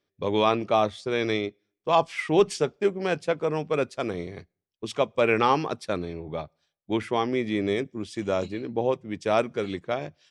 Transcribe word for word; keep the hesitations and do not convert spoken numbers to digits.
भगवान का आश्रय नहीं, तो आप सोच सकते हो कि मैं अच्छा कर रहा हूं पर अच्छा नहीं है, उसका परिणाम अच्छा नहीं होगा। गोस्वामी जी ने, तुलसीदास जी ने बहुत विचार कर लिखा है,